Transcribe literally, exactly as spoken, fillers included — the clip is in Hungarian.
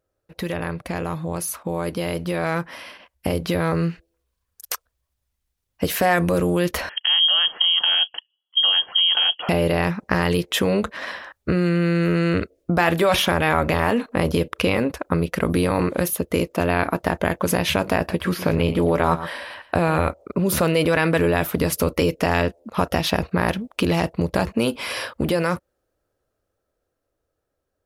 Türelem kell ahhoz, hogy egy, egy, egy felborult helyre állítsunk. Bár gyorsan reagál egyébként a mikrobiom összetétele a táplálkozásra, tehát hogy huszonnégy óra, huszonnégy órán belül elfogyasztott étel hatását már ki lehet mutatni, ugyanak